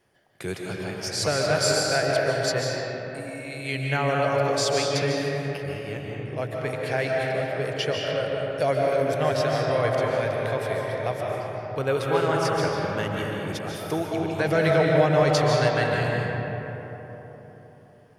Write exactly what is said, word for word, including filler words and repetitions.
Good. Okay. So that's, that is promising. You know a lot. I've got a sweet tooth. Yeah. Like a bit of cake, like a bit of chocolate. It was nice that I arrived and I had coffee. It was lovely. Well, there was one item on the menu which I thought you would... They've only got one item on their menu.